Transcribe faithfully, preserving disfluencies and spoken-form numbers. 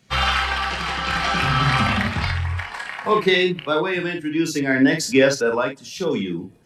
Okay, by way of introducing our next guest, I'd like to show you